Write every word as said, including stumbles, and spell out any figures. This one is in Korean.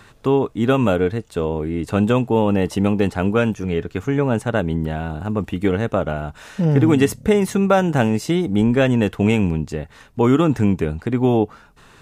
또 이런 말을 했죠. 이 전 정권에 지명된 장관 중에 이렇게 훌륭한 사람 있냐 한번 비교를 해봐라. 음. 그리고 이제 스페인 순방 당시 민간인의 동행 문제 뭐 이런 등등. 그리고